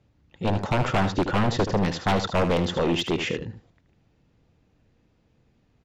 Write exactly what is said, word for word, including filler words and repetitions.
In contrast, the current system has five score bands for each station.